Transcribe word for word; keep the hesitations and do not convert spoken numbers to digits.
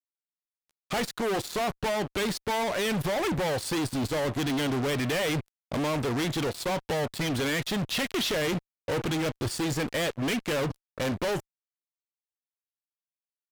High school softball, baseball, and volleyball seasons all getting underway today. Among the regional softball teams in action, Chickasha opening up the season at Minco, and both